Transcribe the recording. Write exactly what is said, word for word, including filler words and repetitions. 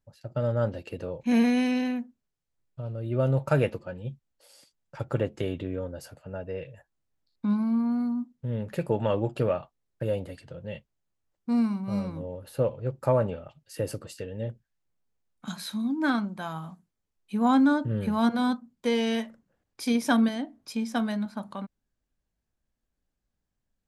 お魚なんだけど、へえ。あの岩の影とかに隠れているような魚で、うーん。うん、結構まあ動きは早いんだけどね。うあんうん。の、そう、よく川には生息してるね。あ、そうなんだ。イワナ、うん。イワナって小さめ小さめの魚。